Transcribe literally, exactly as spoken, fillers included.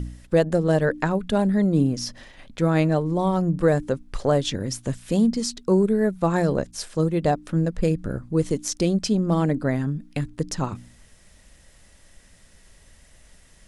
read the letter out on her knees, drawing a long breath of pleasure as the faintest odor of violets floated up from the paper with its dainty monogram at the top.